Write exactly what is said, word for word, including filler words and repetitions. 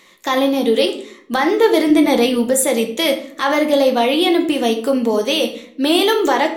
கலைஞருரை வந்த விருந்தினரை உபசரித்து அவர்களை வழியனுப்பி வைக்கும் போதே மேலும் வர